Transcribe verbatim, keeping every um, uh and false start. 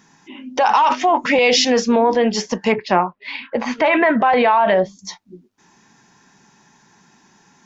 The artful creation is more than just a picture; it's a statement by the artist.